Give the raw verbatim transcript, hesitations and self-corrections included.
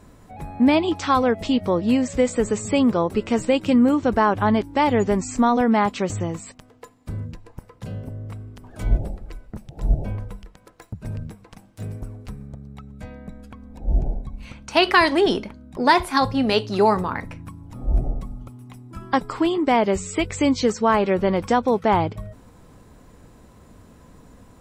Many taller people use this as a single because they can move about on it better than smaller mattresses. Take our lead. Let's help you make your mark. A queen bed is six inches wider than a double bed,